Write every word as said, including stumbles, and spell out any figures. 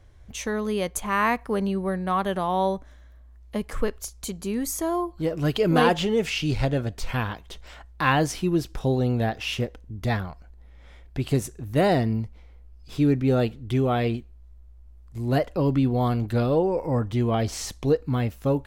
prematurely attack when you were not at all equipped to do so. Yeah, like imagine like, if she had have attacked as he was pulling that ship down, because then he would be like, do I let Obi-Wan go or do I split my focus